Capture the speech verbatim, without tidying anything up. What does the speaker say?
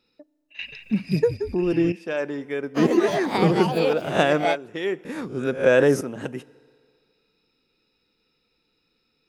पूरी शायरी कर दी। I am late, उसने पहले ही सुना दी।